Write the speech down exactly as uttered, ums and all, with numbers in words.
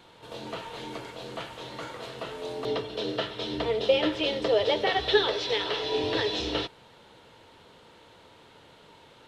And bend into it. Let's add a punch now. Punch.